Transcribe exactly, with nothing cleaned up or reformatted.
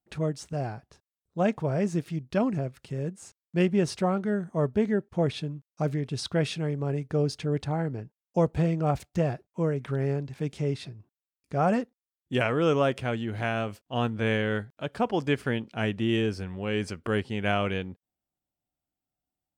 towards that. Likewise, if you don't have kids, maybe a stronger or bigger portion of your discretionary money goes to retirement or paying off debt or a grand vacation. Got it? Yeah, I really like how you have on there a couple different ideas and ways of breaking it out in